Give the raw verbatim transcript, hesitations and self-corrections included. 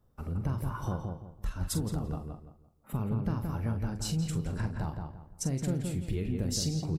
法轮大法后，他做到了。法轮大法让他清楚地看到，在赚取别人的辛苦